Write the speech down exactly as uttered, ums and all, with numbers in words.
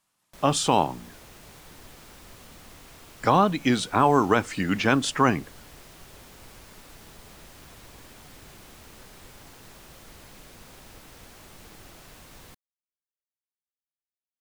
A song. God is our refuge and strength.